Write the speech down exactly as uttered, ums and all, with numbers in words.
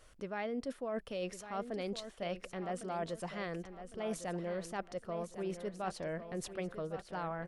Divide into four cakes half an inch thick and as large as a hand. Place them in a receptacle greased with butter and sprinkled with flour.